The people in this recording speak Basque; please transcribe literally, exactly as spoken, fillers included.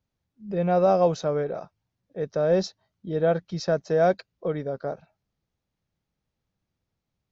Dena da gauza bera, eta ez hierarkizatzeak hori dakar.